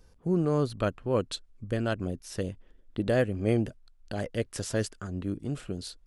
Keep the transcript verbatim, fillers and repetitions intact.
Who knows but what, Bernard might say, did I remain that I exercised undue influence?